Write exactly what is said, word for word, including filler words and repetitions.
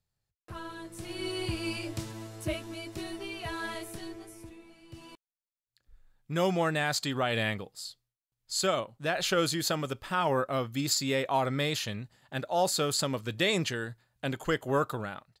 No more nasty right angles. So, that shows you some of the power of V C A automation and also some of the danger and a quick workaround.